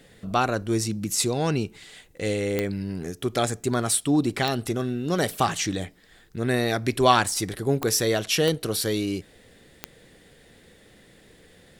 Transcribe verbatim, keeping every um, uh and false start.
barra due esibizioni, e tutta la settimana studi, canti, non, non è facile, non è abituarsi, perché comunque sei al centro, sei